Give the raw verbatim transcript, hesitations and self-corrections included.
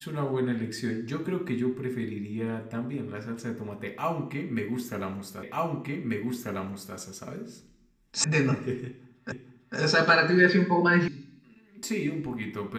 Es una buena elección. Yo creo que yo preferiría también la salsa de tomate, aunque me gusta la mostaza. Aunque me gusta la mostaza, ¿sabes? Entiendo. O sea, para ti hubiera sido un poco más difícil. Sí, un poquito,